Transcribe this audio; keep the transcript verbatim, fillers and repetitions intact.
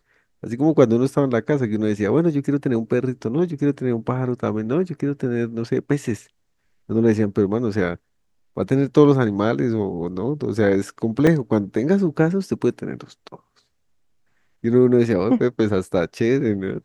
Así como cuando uno estaba en la casa, que uno decía, bueno, yo quiero tener un perrito, no, yo quiero tener un pájaro también, no, yo quiero tener, no sé, peces. Uno le decían, pero hermano, o sea, va a tener todos los animales o, o no, o sea, es complejo. Cuando tenga su casa, usted puede tenerlos todos. Y uno, uno decía, "Oh, pues pues, hasta chévere, ¿no?".